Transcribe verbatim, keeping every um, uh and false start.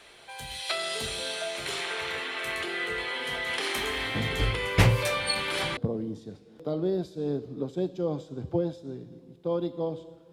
Provincias. Tal vez eh, los hechos después eh, históricos